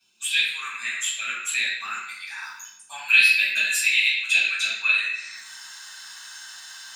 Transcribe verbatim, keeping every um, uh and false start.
दूसरे फोरम है उस पर उसे अखबार में लिखा, कांग्रेस में कल से यही उछल मचा हुआ है।